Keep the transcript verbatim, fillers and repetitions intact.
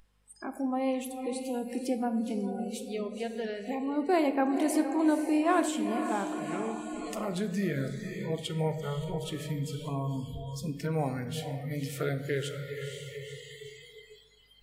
Acum ești peste câteva minute nu ești. E o pierdere. Mă bine, că am putea să pună pe ea și ne dacă. E o tragedie. Orice moarte, orice ființe, suntem oameni și indiferent că ești.